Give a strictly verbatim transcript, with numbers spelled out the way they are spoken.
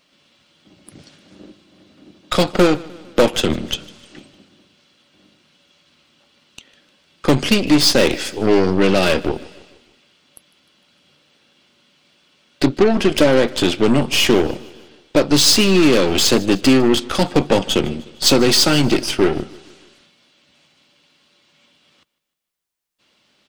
Copper-bottomed. Completely safe or reliable. The board of directors were not sure, but the C E O said the deal was copper-bottomed, so they signed it through.